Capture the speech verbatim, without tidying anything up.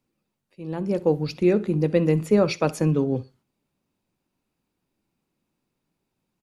Finlandiako guztiok independentzia ospatzen dugu.